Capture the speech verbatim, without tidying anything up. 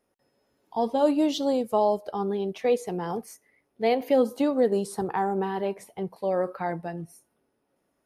Although usually evolved only in trace amounts, landfills do release some aromatics and chlorocarbons.